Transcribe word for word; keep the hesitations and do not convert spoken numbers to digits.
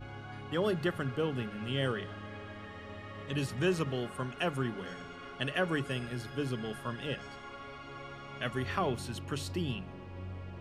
the only different building in the area. It is visible from everywhere, and everything is visible from it. Every house is pristine.